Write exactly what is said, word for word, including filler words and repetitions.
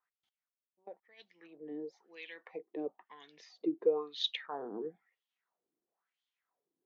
But Fred Leibniz later picked up on Stuco's term.